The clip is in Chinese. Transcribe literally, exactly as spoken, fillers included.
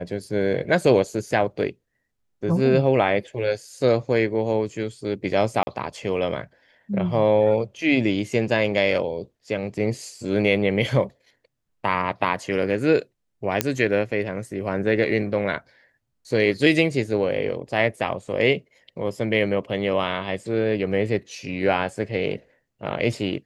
就是那时候我是校队，只是哦，后来出了社会过后，就是比较少打球了嘛。然嗯后距离现在应该有将近十年也没有打打球了，可是我还是觉得非常喜欢这个运动啦。所以最近其实我也有在找说，诶，我身边有没有朋友啊，还是有没有一些局啊，是可以啊、一起